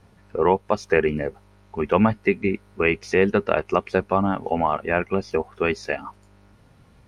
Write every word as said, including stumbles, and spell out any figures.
Euroopast erinev, kuid ometigi võiks eeldada, et lapsevanem oma järglasi ohtu ei sea.